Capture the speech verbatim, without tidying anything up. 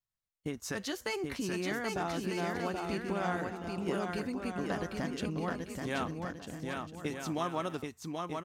It's a, but just being clear just about clear you know, what people are, what people you know, are, giving people that attention, more attention, yeah, more attention. Yeah, it's one one of the it's one one.